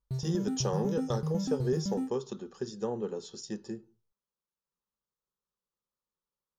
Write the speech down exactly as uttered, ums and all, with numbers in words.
Steve Chang a conservé son poste de président de la société.